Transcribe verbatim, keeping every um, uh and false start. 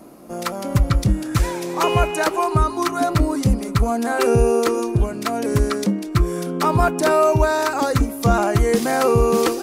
I'ma tell my murwe muye mi guanalo, guanale. I'ma tell where are you fire me oh.